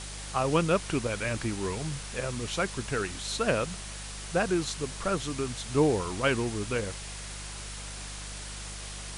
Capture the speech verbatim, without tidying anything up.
I went up to that anteroom, and the secretary said, "That is the president's door right over there."